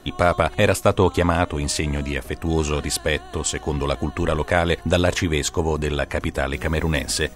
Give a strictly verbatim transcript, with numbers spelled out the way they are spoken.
Il Papa era stato chiamato in segno di affettuoso rispetto, secondo la cultura locale, dall'arcivescovo della capitale camerunense.